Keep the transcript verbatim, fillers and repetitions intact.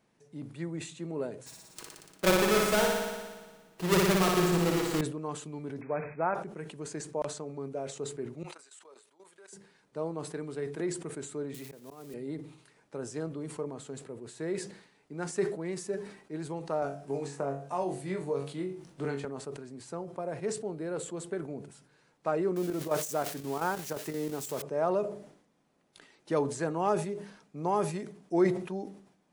e bioestimulantes. Para começar, queria chamar a atenção para vocês do nosso número de WhatsApp, para que vocês possam mandar suas perguntas e suas dúvidas. Então, nós teremos aí três professores de renome aí, trazendo informações para vocês. E, na sequência, eles vão estar, vão estar ao vivo aqui, durante a nossa transmissão, para responder as suas perguntas. Está aí o número do WhatsApp no ar, já tem aí na sua tela, que é o dezenove, nove oito